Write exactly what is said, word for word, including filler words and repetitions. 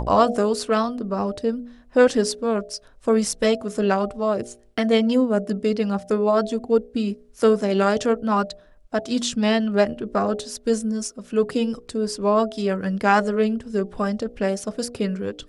All those round about him heard his words, for he spake with a loud voice, and they knew what the bidding of the war duke would be, so they loitered not, but each man went about his business of looking to his war gear and gathering to the appointed place of his kindred.